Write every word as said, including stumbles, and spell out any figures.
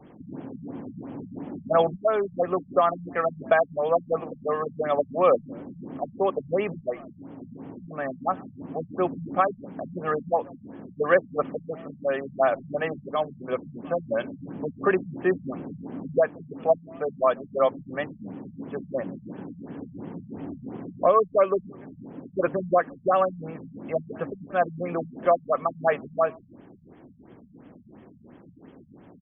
And although they look dynamic around the back, and although they look like they were doing a lot of work, I thought that we was still patient. And as a result, the rest of the positions they had, when he was going to the concern, was pretty consistent. That's the philosophy I just got off to mention just then. I also look at things like selling, you know, the fascinating thing to guys like Monday, the most